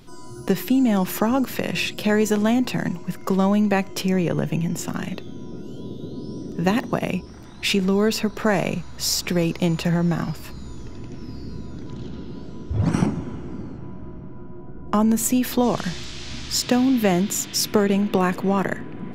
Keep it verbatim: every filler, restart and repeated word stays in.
The female frogfish carries a lantern with glowing bacteria living inside. That way, she lures her prey straight into her mouth. On the sea floor, stone vents spurting black water